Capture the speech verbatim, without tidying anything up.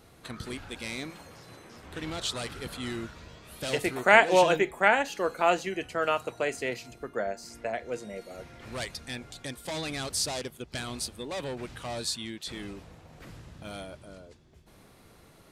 complete the game, pretty much. Like if you fell if it cra well, if it crashed or caused you to turn off the PlayStation to progress, that was an A bug. Right, and and falling outside of the bounds of the level would cause you to uh, uh,